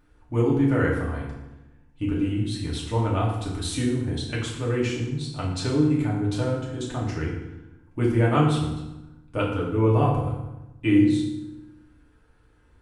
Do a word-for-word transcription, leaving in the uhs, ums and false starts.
will be verified. He believes he is strong enough to pursue his explorations until he can return to his country with the announcement that the Lualaba is